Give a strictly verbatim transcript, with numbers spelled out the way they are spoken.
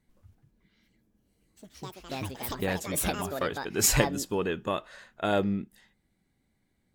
Yeah, to be fair, my throat's been the same this morning, but um,